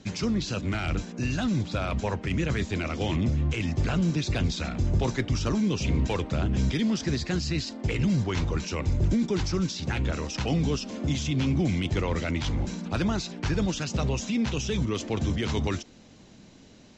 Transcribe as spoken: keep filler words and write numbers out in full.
Jones Aznar lanza por primera vez en Aragón el Plan Descansa. Porque tu salud nos importa, queremos que descanses en un buen colchón. Un colchón sin ácaros, hongos y sin ningún microorganismo. Además, te damos hasta doscientos euros por tu viejo colchón.